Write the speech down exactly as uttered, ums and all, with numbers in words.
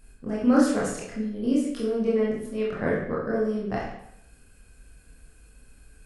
Like most rustic communities, Gillinden and its neighborhood were early in bed.